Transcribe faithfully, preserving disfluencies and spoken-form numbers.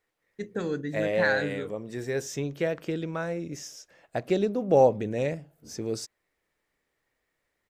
De todas, no É, caso. vamos dizer assim, que é aquele mais. Aquele do Bob, né? Se você